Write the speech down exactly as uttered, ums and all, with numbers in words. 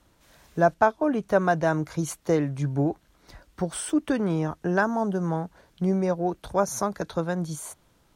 La parole est à Madame Christelle Dubos, pour soutenir l'amendement numéro trois cent quatre-vingt-dix.